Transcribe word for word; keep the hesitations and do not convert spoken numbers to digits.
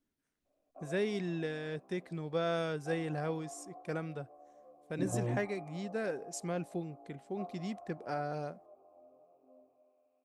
زي التكنو بقى، زي الهاوس الكلام ده. فنزل اه. حاجة جديدة اسمها الفونك. الفونك دي بتبقى